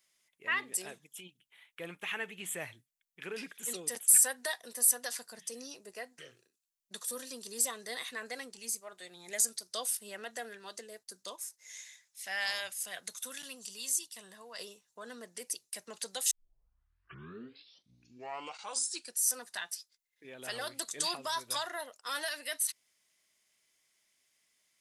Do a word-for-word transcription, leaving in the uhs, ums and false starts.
يعني عادي. بتيجي كان امتحانها بيجي سهل غير الاقتصاد. انت تصدق انت تصدق فكرتني بجد. دكتور الانجليزي عندنا، احنا عندنا انجليزي برضو يعني لازم تضاف، هي ماده من المواد اللي هي بتضاف. ف... فدكتور الانجليزي كان اللي هو ايه، وانا مادتي كانت ما بتضافش وعلى حظي كانت السنه بتاعتي. فاللي هو الدكتور بقى قرر اه لا بجد